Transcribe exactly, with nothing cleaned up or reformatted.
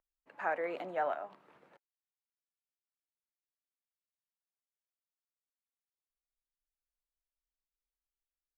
powdery, and yellow.